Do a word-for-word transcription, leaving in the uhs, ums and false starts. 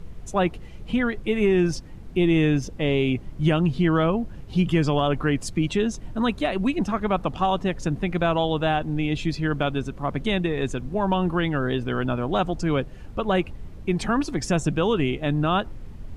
It's like here it is. It is a young hero. He gives a lot of great speeches. And like, yeah, we can talk about the politics and think about all of that and the issues here about is it propaganda, is it warmongering, or is there another level to it? But like, in terms of accessibility and not